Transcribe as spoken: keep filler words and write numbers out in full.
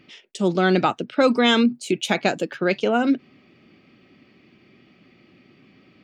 to learn about the program, to check out the curriculum.